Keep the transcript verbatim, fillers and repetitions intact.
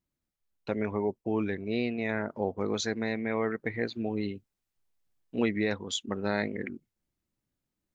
También juego pool en línea o juegos M M O R P Gs muy, muy viejos, ¿verdad? En el,